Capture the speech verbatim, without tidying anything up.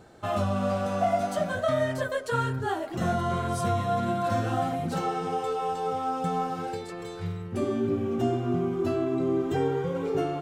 To the light of the dark black night, night, night.